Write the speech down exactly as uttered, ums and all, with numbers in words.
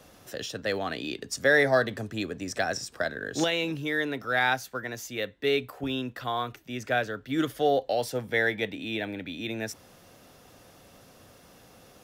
fish that they want to eat. It's very hard to compete with these guys as predators. Laying here in the grass, we're going to see a big queen conch. These guys are beautiful, also very good to eat. I'm going to be eating this.